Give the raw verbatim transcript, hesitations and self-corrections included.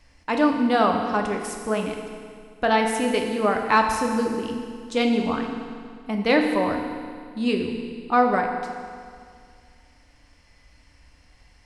I don't know how to explain it, but I see that you are absolutely genuine, and therefore, you are right.